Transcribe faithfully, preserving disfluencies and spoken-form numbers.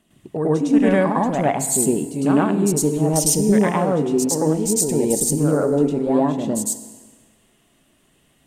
or Jupiter Ultra S C do not use if you have severe allergies or history of severe allergic reactions.